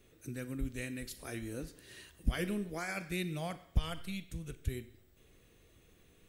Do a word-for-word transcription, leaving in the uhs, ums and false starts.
and they're going to be there next five years. Why don't, why are they not party to the trade?